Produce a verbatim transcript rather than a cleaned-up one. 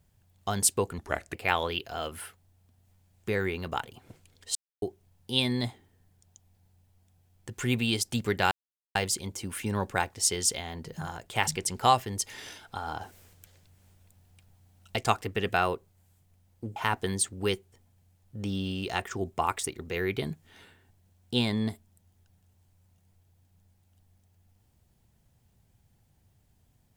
unspoken practicality of burying a body. So in the previous deeper dives into funeral practices and uh, caskets and coffins, uh, I talked a bit about what happens with the actual box that you're buried in. In